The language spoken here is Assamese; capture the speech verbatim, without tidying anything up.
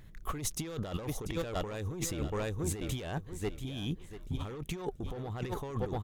খ্ৰীষ্টীয় দ্বাদশ শতিকাৰ পৰাই হৈছিল যেতিয়া যেতিয়া ভাৰতীয় উপমহাদেশৰ